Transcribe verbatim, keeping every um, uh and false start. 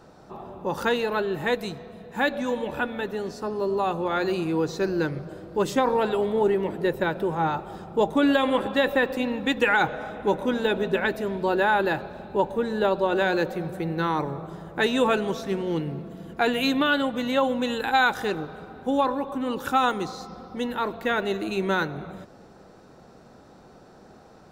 وخير الهدي هدي محمد صلى الله عليه وسلم، وشر الأمور محدثاتها، وكل محدثة بدعة، وكل بدعة ضلالة، وكل ضلالة في النار. أيها المسلمون، الإيمان باليوم الآخر هو الركن الخامس من أركان الإيمان.